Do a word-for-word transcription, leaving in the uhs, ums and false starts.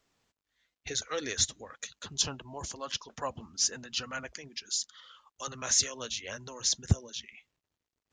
His earliest work concerned morphological problems in the Germanic languages, onomasiology and Norse mythology.